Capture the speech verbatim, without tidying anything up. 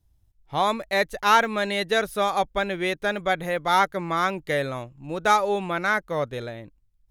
हम एचआर मैनेजरसँ अपन वेतन बढ़यबाक माँग कयलहुँ मुदा ओ मना कऽ देलनि।